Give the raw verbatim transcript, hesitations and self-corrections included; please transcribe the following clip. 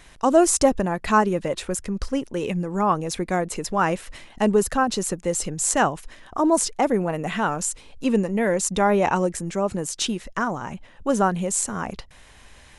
Although Stepan Arkadyevitch was completely in the wrong as regards his wife, and was conscious of this himself, almost everyone in the house, even the nurse, Darya Alexandrovna's chief ally, was on his side.